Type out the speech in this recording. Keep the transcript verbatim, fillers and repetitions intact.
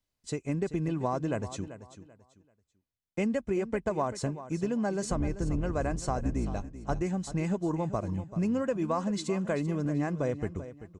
എന്റെ പിന്നിൽ വാതിലടച്ചു. എന്റെ പ്രിയപ്പെട്ട വാട്സൺ, ഇതിലും നല്ല സമയത്ത് നിങ്ങൾ വരാൻ സാധ്യതയില്ല, അദ്ദേഹം സ്നേഹപൂർവ്വം പറഞ്ഞു. നിങ്ങളുടെ വിവാഹനിശ്ചയം കഴിഞ്ഞുവെന്ന് ഞാൻ ഭയപ്പെട്ടു.